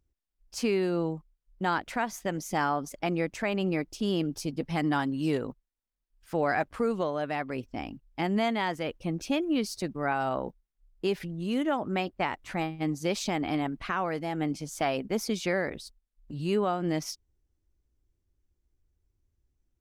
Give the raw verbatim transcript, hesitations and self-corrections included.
to not trust themselves, and you're training your team to depend on you for approval of everything. And then as it continues to grow, if you don't make that transition and empower them and to say, this is yours, you own this